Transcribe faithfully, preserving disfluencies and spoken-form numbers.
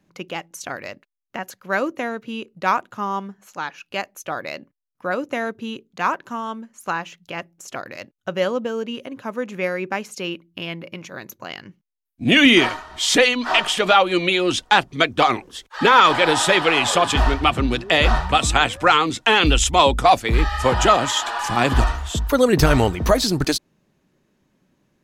to get started. That's growtherapy.com slash get started. growtherapy.com slash get started. Availability and coverage vary by state and insurance plan. New Year, same extra value meals at McDonald's. Now get a savory sausage McMuffin with egg, plus hash browns and a small coffee for just five dollars. For limited time only. Prices and participation.